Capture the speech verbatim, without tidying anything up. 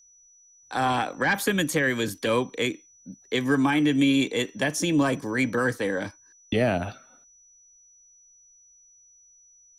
Uh, Rap Cemetery was dope. It it reminded me. It that seemed like Rebirth era. Yeah.